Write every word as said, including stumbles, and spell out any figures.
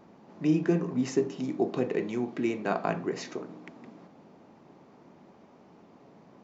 Megan recently opened A New Plain Naan Restaurant